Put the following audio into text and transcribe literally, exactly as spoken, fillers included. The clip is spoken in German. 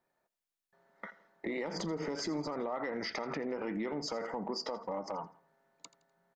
Die erste Befestigungsanlage entstand in der Regierungszeit von Gustav Wasa.